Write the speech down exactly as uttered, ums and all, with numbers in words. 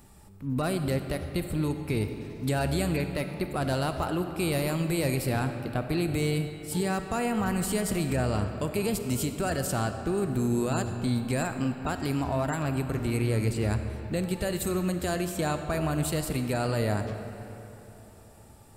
by Detektif Luke. Jadi yang detektif adalah Pak Luke ya, yang B ya guys ya. Kita pilih B. Siapa yang manusia serigala? Oke guys, di situ ada satu, dua, tiga, empat, lima orang lagi berdiri ya guys ya. Dan kita disuruh mencari siapa yang manusia serigala ya.